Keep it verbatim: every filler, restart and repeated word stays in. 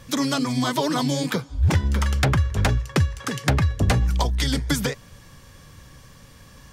Truna nu mai vor la muncă. Ochii lipiți de